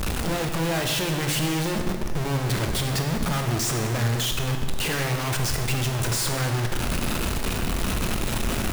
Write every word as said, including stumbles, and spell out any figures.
Likely I should refuse it. Wound by Keaton, obviously a bad start, carrying off his confusion with a swagger.